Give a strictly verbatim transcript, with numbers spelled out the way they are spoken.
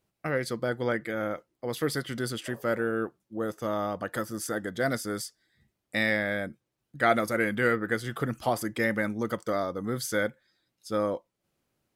All right, so back with like uh, I was first introduced to Street Fighter with uh, my cousin's Sega Genesis, and God knows I didn't do it because you couldn't pause the game and look up the uh, the moveset. So